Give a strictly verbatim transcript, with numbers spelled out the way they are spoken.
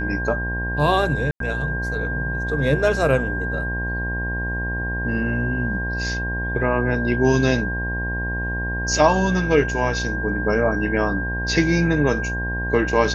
입니까? 아, 네, 네, 한국 사람입니다. 좀 옛날 사람입니다. 음, 그러면 이분은 싸우는 걸 좋아하시는 분인가요? 아니면 책 읽는 건, 걸 좋아하시는